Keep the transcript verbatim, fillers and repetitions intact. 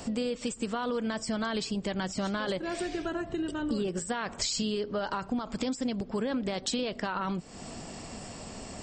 de festivaluri naționale și internaționale. Adevăratele valori. Exact. Și uh, acum putem să ne bucurăm de aceea că am